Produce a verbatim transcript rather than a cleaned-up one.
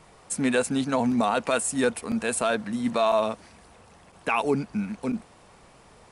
dass mir das nicht noch einmal passiert und deshalb lieber da unten. Und